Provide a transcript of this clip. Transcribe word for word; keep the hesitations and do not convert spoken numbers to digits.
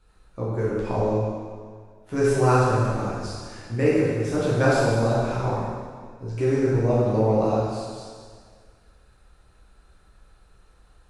O good Apollo, for this last emprise, make of me such a vessel of thy power, as giving the beloved laurel asks.